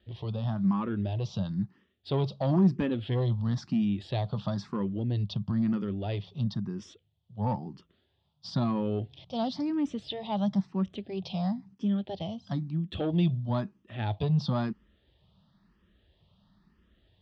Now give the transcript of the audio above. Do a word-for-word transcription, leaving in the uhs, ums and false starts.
before they had modern medicine. So it's always been a very risky sacrifice for a woman to bring another life into this world. So... Did I tell you my sister had like a fourth degree tear? Do you know what that is? I, you told me what happened, so I...